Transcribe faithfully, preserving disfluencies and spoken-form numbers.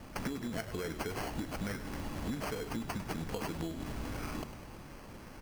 through the apparatus which makes research impossible.